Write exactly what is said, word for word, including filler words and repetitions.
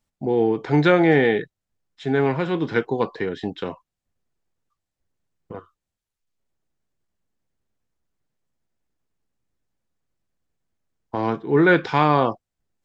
뭐, 당장에 진행을 하셔도 될 것 같아요, 진짜. 아, 아, 원래 다